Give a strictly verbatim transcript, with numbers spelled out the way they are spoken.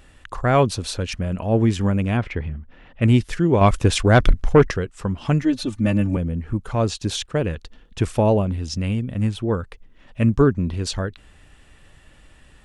crowds of such men always running after him, and he threw off this rapid portrait from hundreds of men and women who caused discredit to fall on his name and his work, and burdened his heart.